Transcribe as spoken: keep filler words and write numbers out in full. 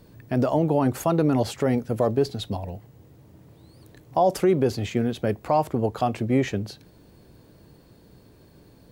and the ongoing fundamental strength of our business model. All three business units made profitable contributions